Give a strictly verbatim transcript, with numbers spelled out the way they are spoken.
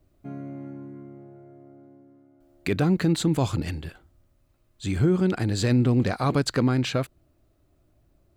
Gedanken zum Wochenende. Sie hören eine Sendung der Arbeitsgemeinschaft